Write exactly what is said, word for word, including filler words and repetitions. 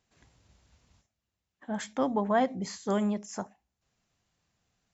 а что бывает бессонница